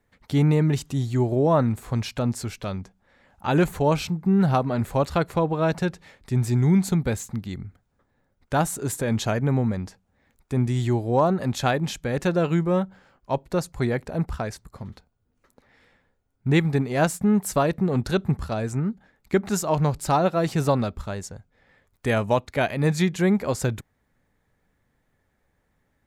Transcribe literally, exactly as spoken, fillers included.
gehen nämlich die Juroren von Stand zu Stand. Alle Forschenden haben einen Vortrag vorbereitet, den sie nun zum Besten geben. Das ist der entscheidende Moment, denn die Juroren entscheiden später darüber, ob das Projekt einen Preis bekommt. Neben den ersten, zweiten und dritten Preisen gibt es auch noch zahlreiche Sonderpreise. Der Wodka Energy Drink aus der